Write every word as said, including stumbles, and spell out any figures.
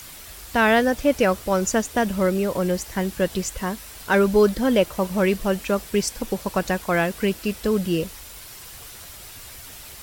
তাৰানাথে তেওঁক পঞ্চাছটা ধৰ্মীয় অনুষ্ঠান প্ৰতিষ্ঠা আৰু বৌদ্ধ লেখক হৰিভদ্ৰক পৃষ্ঠপোষকতা কৰাৰ কৃতিত্বও দিয়ে।